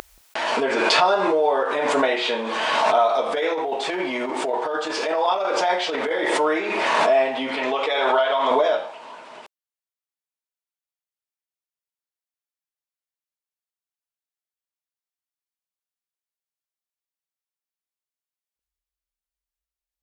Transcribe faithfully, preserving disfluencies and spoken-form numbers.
And there's a ton more information uh, available to you for purchase, and a lot of it's actually very free, and you can look at it right on the web.